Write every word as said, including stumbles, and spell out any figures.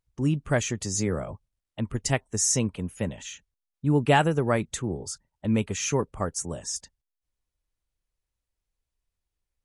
bleed pressure to zero, and protect the sink and finish. You will gather the right tools and make a short parts list.